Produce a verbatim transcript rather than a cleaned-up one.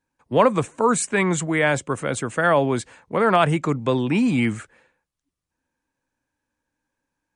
One of the first things we asked Professor Farrell was whether or not he could believe